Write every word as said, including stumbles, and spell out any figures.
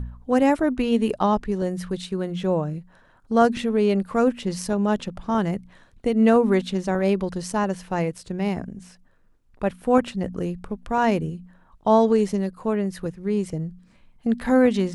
Whatever be the opulence which you enjoy, luxury encroaches so much upon it that no riches are able to satisfy its demands. But fortunately, propriety, always in accordance with reason, encourages